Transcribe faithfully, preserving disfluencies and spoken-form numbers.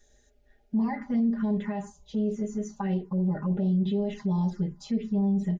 Mark then contrasts Jesus' fight over obeying Jewish laws with two healings of